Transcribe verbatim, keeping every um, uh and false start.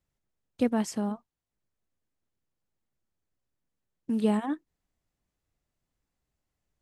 ¿Qué pasó? ¿Ya?